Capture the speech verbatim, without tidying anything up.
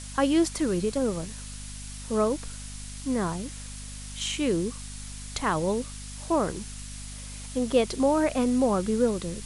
I used to read it over. Rope, knife, shoe, towel, horn, and get more and more bewildered.